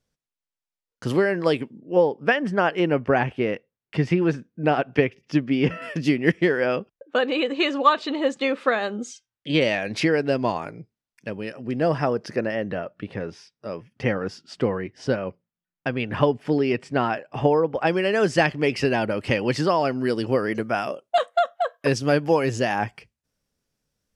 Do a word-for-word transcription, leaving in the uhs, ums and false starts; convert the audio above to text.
Because we're in like, well, Ven's not in a bracket because he was not picked to be a junior hero. But he he's watching his new friends. Yeah, and cheering them on. And we we know how it's going to end up because of Tara's story. So, I mean, hopefully it's not horrible. I mean, I know Zach makes it out okay, which is all I'm really worried about. Is my boy Zach.